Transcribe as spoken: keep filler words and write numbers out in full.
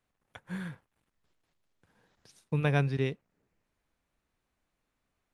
そんな感じで。